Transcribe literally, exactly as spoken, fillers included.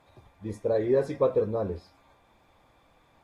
Distraídas y paternales.